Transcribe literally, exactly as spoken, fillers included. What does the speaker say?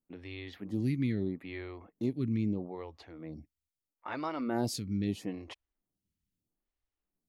of these, would you leave me a review? It would mean the world to me. I'm on a massive mission to